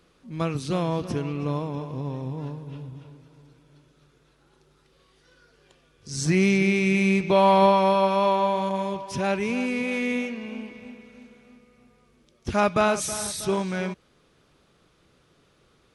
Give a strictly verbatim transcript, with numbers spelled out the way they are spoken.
مرضات الله زیباترین تبسم